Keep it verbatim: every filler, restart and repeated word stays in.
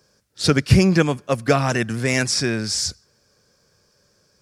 So the kingdom of, of God advances